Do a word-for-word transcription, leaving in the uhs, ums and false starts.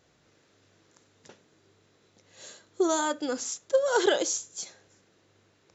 ладно старость